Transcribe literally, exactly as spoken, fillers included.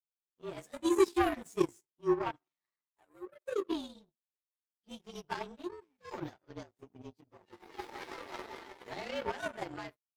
Yes, these assurances you want, would they be legally binding? Oh, no, no, we need to bother. Very well then, my